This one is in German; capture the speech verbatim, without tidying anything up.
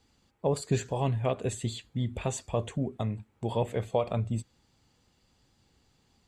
Ausgesprochen hört es sich wie Passepartout an, worauf er fortan dies